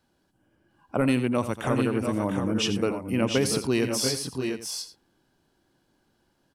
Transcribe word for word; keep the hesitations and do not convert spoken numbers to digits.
I don't even know if I covered everything I want to mention, but you know, basically it's basically it's